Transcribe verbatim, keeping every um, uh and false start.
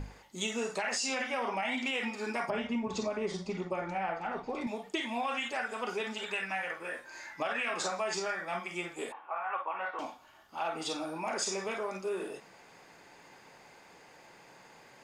இது கடைசி வரைக்கும் அவர் மைண்ட்லேயே இருந்துட்டு இருந்தால் பைத்தியம் முடிச்ச மாதிரியே சுற்றிட்டு இருப்பாருங்க. அதனால் போய் முட்டி மோதிட்டு அதுக்கப்புறம் தெரிஞ்சுக்கிட்டு என்னங்கிறது மறுபடியும் அவர் சம்பாதிச்சுதான் நம்பிக்கை இருக்குது, அதனால் பண்ணட்டும் அப்படின்னு சொன்னாங்க. இது மாதிரி சில பேர் வந்து